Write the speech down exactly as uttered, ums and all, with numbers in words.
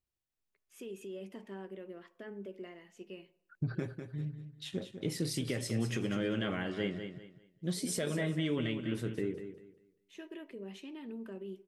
Sí, sí, esta estaba creo que bastante clara, así que Yo, eso sí que hace mucho que no veo una ballena. No sé si alguna vez vi una, incluso te digo. yo creo que ballena nunca vi.